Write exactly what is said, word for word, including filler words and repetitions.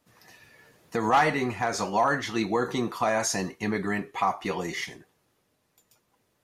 The riding has a largely working class and immigrant population.